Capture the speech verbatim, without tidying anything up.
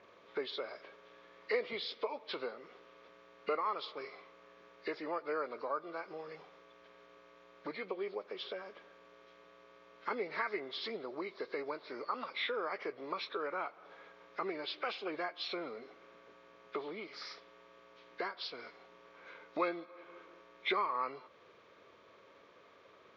they said. And he spoke to them. But honestly, if you weren't there in the garden that morning, would you believe what they said? I mean, having seen the week that they went through, I'm not sure I could muster it up. I mean, especially that soon. Belief. That soon. When John